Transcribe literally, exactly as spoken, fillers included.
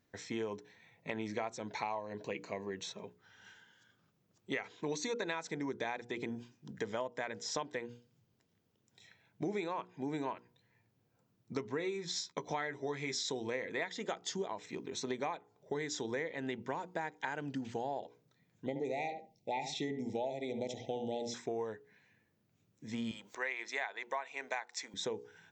field, and he's got some power and plate coverage. So yeah, we'll see what the Nats can do with that, if they can develop that into something. Moving on, moving on. The Braves acquired Jorge Soler. They actually got two outfielders. So they got Jorge Soler, and they brought back Adam Duvall. Remember that? Last year, Duvall hitting a bunch of home runs for the Braves. Yeah, they brought him back too. So